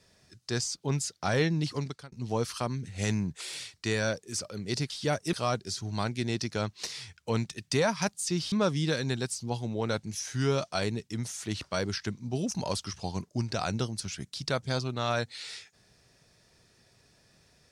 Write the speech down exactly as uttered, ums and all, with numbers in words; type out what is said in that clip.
des uns allen nicht unbekannten Wolfram Henn. Der ist im E T H grad, ist Humangenetiker und der hat sich immer wieder in den letzten Wochen und Monaten für eine Impfpflicht bei bestimmten Berufen ausgesprochen. Unter anderem zum Beispiel Kita-Personal,